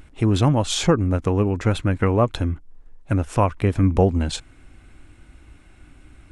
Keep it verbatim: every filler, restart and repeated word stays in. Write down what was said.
He was almost certain that the little dressmaker loved him, and the thought gave him boldness.